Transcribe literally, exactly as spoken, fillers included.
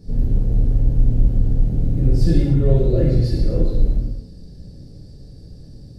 In the city, we roll the lazy seagulls.